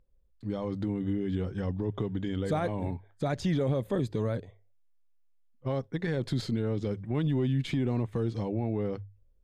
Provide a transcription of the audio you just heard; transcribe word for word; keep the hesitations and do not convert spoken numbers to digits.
Y'all was doing good. Y'all, y'all broke up, and then later so I, on. So I cheated on her first, though, right? Uh, they could have two scenarios. Like one where you cheated on her first, or one where